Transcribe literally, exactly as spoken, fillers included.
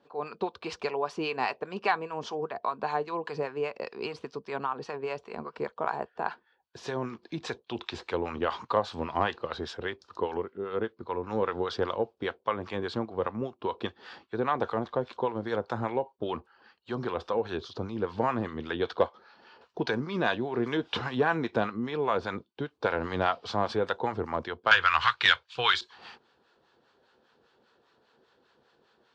kun tutkiskelua siinä, että mikä minun suhde on tähän julkiseen vie- institutionaaliseen viestiin, jonka kirkko lähettää? Se on itse tutkiskelun ja kasvun aikaa, siis rippikoulu, rippikoulun nuori voi siellä oppia paljon, kenties jonkun verran muuttuakin, joten antakaa nyt kaikki kolme vielä tähän loppuun jonkinlaista ohjeistusta niille vanhemmille, jotka, kuten minä juuri nyt, jännitän millaisen tyttären minä saan sieltä konfirmaatiopäivänä hakea pois.